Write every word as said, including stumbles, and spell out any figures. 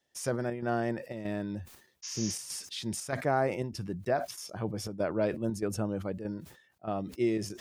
seven ninety-nine, and Shinsekai Into the Depths, I hope I said that right. Lindsay will tell me if I didn't, um, is